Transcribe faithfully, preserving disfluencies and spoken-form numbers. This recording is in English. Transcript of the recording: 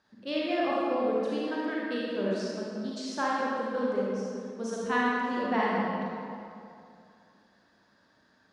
area of over three hundred acres on each side of the buildings was apparently abandoned.